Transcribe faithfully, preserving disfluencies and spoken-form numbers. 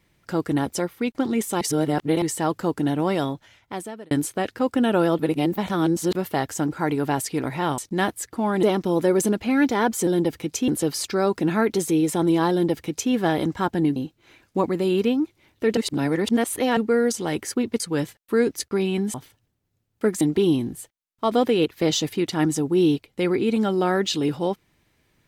Coconuts are frequently cited to sell coconut oil as evidence that coconut oil has positive effects on cardiovascular health. Nuts, corn. Example, there was an apparent absence of cases of stroke and heart disease on the island of Kativa in Papua New Guinea. What were they eating? Their tubers like sweet bits with fruits, greens, fruits, and beans. Although they ate fish a few times a week, they were eating a largely whole